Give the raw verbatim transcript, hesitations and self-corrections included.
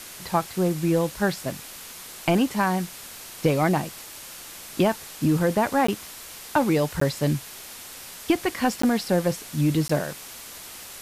talk to a real person. Anytime, day or night. Yep, you heard that right. A real person. Get the customer service you deserve.